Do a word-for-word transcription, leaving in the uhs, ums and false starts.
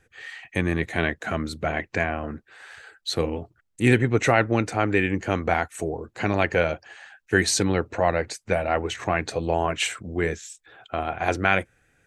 and then it kind of comes back down. So either people tried one time, they didn't come back for, kind of like a very similar product that I was trying to launch with uh, asthmatic